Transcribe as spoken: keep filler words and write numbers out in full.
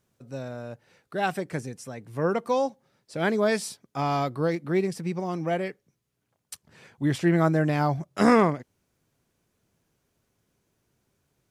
the graphic because it's like vertical. So anyways, uh, great greetings to people on Reddit. We are streaming on there now.